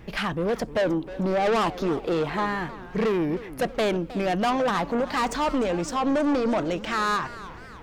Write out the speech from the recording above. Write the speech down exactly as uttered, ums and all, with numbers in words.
ค่ะไม่ว่าจะเป็นเนื้อวากิว เอ ห้า หรือจะเป็นเนื้อน่องลายคุณลูกค้าชอบเหนียวหรือชอบนุ่มมีหมดเลยค่ะ